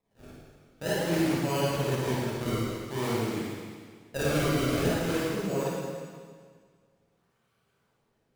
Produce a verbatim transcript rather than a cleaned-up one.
Then you can find something to food for a week. And then we can